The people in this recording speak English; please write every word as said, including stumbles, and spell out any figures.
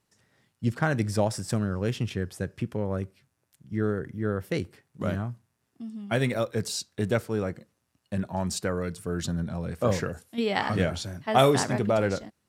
you've kind of exhausted so many relationships that people are like, you're you're a fake, right? You know? Mm-hmm. I think it's it definitely like an on steroids version in L A for oh, sure. Yeah, yeah. I always think reputation. about it.